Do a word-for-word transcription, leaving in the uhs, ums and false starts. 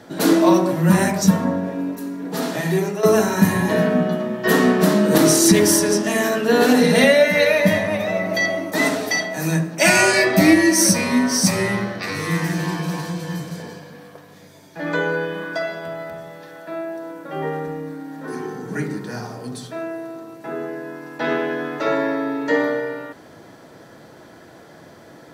all correct and in the line, the sixes and the head and the A, B, C, C, read it out.